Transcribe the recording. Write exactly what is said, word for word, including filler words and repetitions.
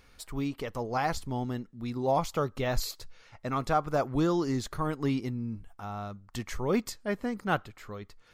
Last week, at the last moment, we lost our guest, and on top of that, Will is currently in uh, Detroit, I think? Not Detroit.